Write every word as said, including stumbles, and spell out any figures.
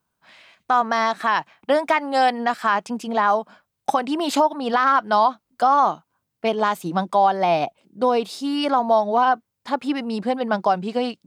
ต่อมาค่ะเรื่องการเงินนะคะจริงๆแล้วคนที่มีโชคมีลาภเนาะก็เป็นราศีมังกรแหละโดยที่เรามองว่าถ้าพี่มีเพื่อนเป็นมังกรพี่ก็